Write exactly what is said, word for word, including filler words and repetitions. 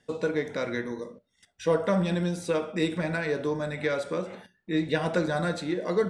सत्तर का एक टारगेट होगा। शॉर्ट टर्म यानी मीन्स एक महीना या दो महीने के आसपास यहाँ तक जाना चाहिए। अगर